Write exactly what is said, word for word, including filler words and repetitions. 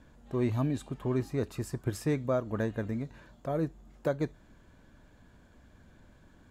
तो हम इसको थोड़ी सी अच्छे से फिर से एक बार गुड़ाई कर देंगे ताकि